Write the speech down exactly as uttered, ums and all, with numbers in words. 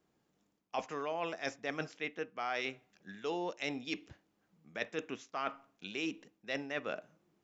After all, as demonstrated by Low and Yip, better to start late than never.